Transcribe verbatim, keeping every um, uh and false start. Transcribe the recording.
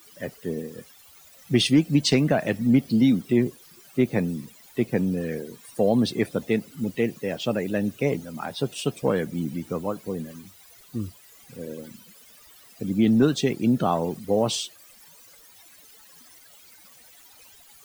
at øh, hvis vi ikke vi tænker, at mit liv, det, det kan, det kan øh, formes efter den model der, så er der et eller andet galt med mig, så, så tror jeg, at vi, vi gør vold på hinanden. Mm. Øh, fordi vi er nødt til at inddrage vores